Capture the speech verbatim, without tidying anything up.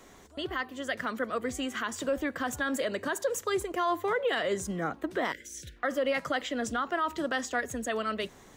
Any packages that come from overseas has to go through customs, and the customs place in California is not the best. Our Zodiac collection has not been off to the best start since I went on vacation.